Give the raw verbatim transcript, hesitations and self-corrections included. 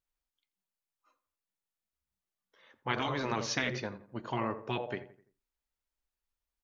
My dog is an Alsatian, we call her Poppy.